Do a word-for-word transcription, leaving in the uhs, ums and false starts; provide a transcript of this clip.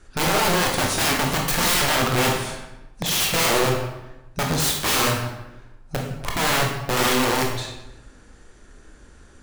I don't want to say I'm tired of the show that was fun.